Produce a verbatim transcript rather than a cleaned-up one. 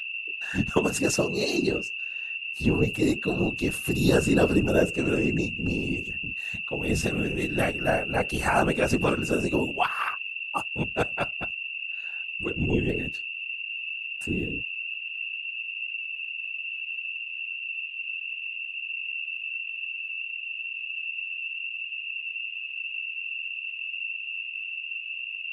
No, pues que son ellos. Yo me quedé como que fría así la primera vez que me lo vi, mi, mi, como ese, mi- la, la, la quijada me quedé así paralizada, así como, ¡guau! Fue muy bien hecho. Sí,